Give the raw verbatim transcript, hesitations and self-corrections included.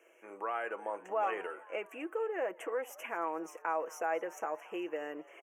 and ride a month well, later. If you go to tourist towns outside of South Haven,